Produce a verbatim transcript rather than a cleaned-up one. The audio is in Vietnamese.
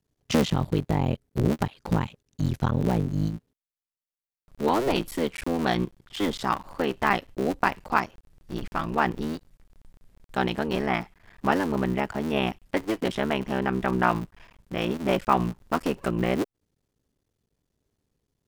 至少会带五百块，以防万一。我每次出門至少會帶五百塊, 以防萬一. Câu này có nghĩa là mỗi lần mà mình ra khỏi nhà, ít nhất đều sẽ mang theo năm trăm đồng để đề phòng có khi cần đến.